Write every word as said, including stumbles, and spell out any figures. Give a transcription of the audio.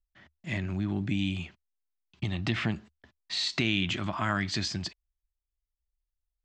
and we will be in a different stage of our existence.